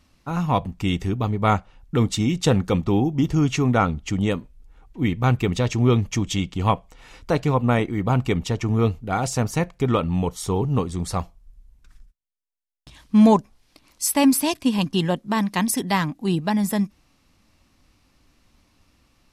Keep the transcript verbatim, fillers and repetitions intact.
Đã họp kỳ thứ ba mươi ba, đồng chí Trần Cẩm Tú, Bí thư Trung ương Đảng, Chủ nhiệm Ủy ban Kiểm tra Trung ương chủ trì kỳ họp. Tại kỳ họp này, Ủy ban Kiểm tra Trung ương đã xem xét kết luận một số nội dung sau. một. Xem xét thi hành kỷ luật Ban Cán sự Đảng, Ủy ban Nhân dân